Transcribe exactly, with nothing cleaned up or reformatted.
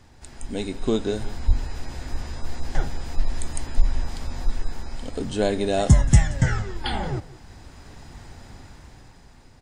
make it quicker, I'll drag it out.